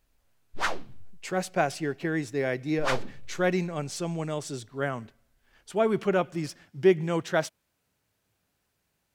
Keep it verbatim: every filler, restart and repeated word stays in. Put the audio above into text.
Trespass here carries the idea of treading on someone else's ground. That's why we put up these big no trespass